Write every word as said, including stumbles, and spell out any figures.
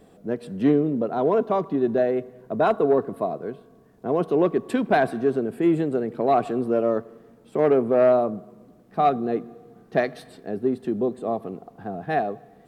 next June, but I want to talk to you today about the work of fathers. And I want us to look at two passages in Ephesians and in Colossians that are sort of uh, cognate texts, as these two books often uh, have.